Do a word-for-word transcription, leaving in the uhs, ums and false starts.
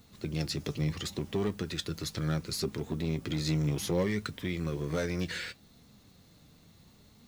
От Агенция Пътна инфраструктура пътищата в страната са проходими при зимни условия, като има въведени